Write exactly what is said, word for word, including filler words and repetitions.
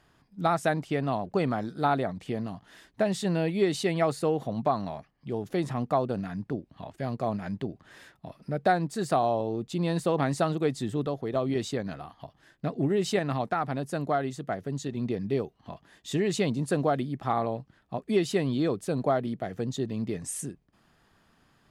拉三天哦，贵买拉两天哦，但是呢，月线要收红棒哦，有非常高的难度，好、哦，非常高的难度哦。那但至少今天收盘，上市柜指数都回到月线了啦，好、哦，那五日线呢，哈、哦，大盘的正乖离是百分之零点六，好，十日线已经正乖离一趴喽，好，月线也有正乖离百分之零点四。